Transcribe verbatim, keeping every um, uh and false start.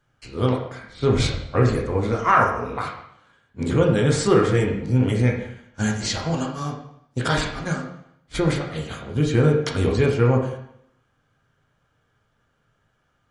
折了，是不是？而且都是二婚了。你说你这四十岁，你没事，哎，你想我了吗？你干啥呢？是不是？哎呀，我就觉得有些时候。